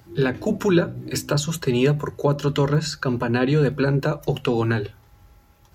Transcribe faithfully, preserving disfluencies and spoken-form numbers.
La cúpula está sostenida por cuatro torres campanario de planta octogonal.